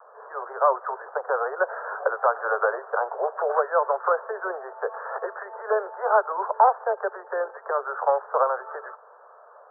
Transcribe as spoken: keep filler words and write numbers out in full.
qui ouvrira autour du cinq avril. Le parc de la Vallée, c'est un gros pourvoyeur d'emplois saisonniers. Et puis Guilhem Guirado, ancien capitaine du quinze de France, sera l'invité du